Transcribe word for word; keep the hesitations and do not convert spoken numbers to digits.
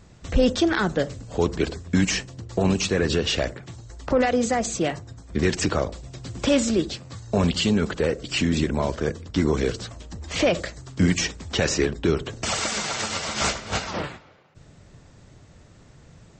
Peykin adı. Hotbird üç on üç derece şərq. Polarizasiya. Vertikal. Tezlik. on iki nöqtə iki yüz iyirmi altı gigahertz. Fek. üç kəsir dörd.